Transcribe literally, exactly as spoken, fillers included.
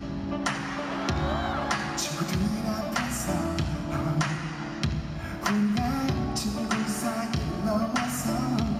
친구들 앞에서 우리가 친구 사이를 넘어서